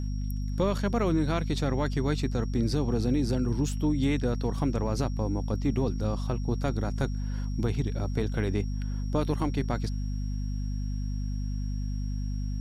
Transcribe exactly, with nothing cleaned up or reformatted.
په خبر او نګار کې چارواکي وایي چې تر پنځه ورځې ځنډ وروسته یې د تورخم دروازه په موقتی ډول د خلکو تګ راتګ بهیر پیل کړی دی. په تورخم کې پاکستان